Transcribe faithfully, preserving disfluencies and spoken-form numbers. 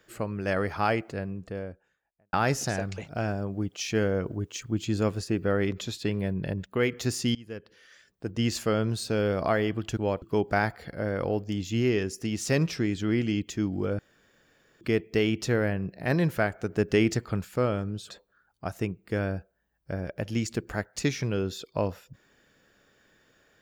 from Larry Hite and uh, I SAM, exactly. uh, which uh, which which is obviously very interesting and, and great to see that that these firms uh, are able to what, go back uh, all these years, these centuries really, to uh, get data and and in fact that the data confirms, I think, uh, uh, at least the practitioners of